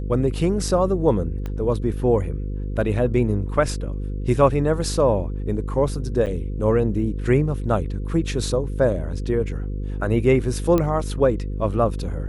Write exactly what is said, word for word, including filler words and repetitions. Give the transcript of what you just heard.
When the king saw the woman that was before him, that he had been in quest of, he thought he never saw in the course of the day, nor in the dream of night, a creature so fair as Deirdre, and he gave his full heart's weight of love to her.